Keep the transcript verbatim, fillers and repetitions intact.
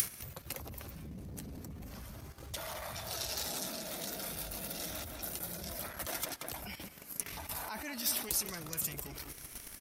I could have just twisted my left ankle.